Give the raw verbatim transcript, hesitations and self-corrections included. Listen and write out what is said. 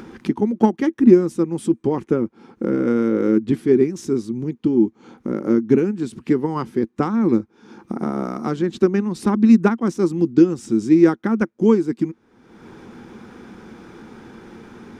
que como qualquer criança não suporta uh, diferenças muito uh, grandes, porque vão afetá-la, a, a gente também não sabe lidar com essas mudanças, e a cada coisa que...